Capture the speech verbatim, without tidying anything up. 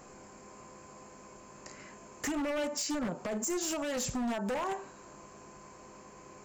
ты молодчина поддерживаешь меня да